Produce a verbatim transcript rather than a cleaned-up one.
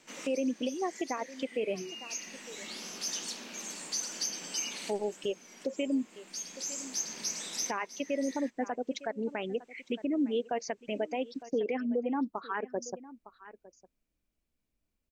फेरे निकले हैं या फिर रात के फेरे हैं? ओके, तो फिर रात के फेरे में हम इतना ज्यादा कुछ कर नहीं पाएंगे, लेकिन हम ये कर सकते हैं बताए कि फेरे हम लोग ना बाहर कर सकते हैं, बाहर कर सकते हैं